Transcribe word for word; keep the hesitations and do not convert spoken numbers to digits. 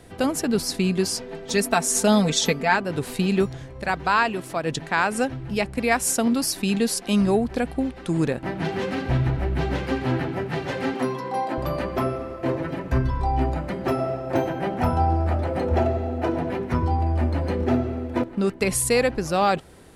importância dos filhos, gestação e chegada do filho, trabalho fora de casa e a criação dos filhos em outra cultura. No terceiro episódio,